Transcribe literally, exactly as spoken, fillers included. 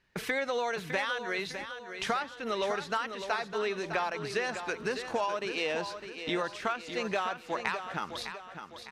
Fear of the Lord is boundaries. Trust in the Lord is not just I believe that God exists, but this quality is you are trusting God for outcomes.